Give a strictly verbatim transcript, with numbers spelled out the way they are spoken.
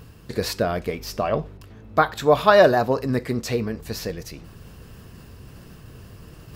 like a Stargate style, back to a higher level in the containment facility.